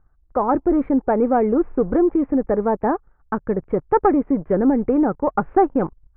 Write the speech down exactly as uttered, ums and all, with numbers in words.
Corporation పనివాళ్ళు శుభ్రం చేసిన తర్వాత అక్కడ చెత్త పడేసే జనమంటే నాకు అసహ్యం.